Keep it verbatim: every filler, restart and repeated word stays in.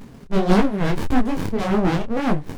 The average for the snow right now.